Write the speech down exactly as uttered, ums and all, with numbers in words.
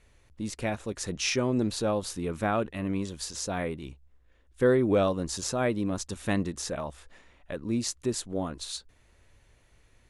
These Catholics had shown themselves the avowed enemies of society. Very well, then society must defend itself, at least this once.